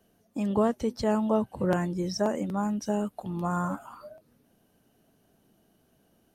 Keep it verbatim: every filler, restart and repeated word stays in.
ingwate cyangwa kurangiza imanza ku mpamvu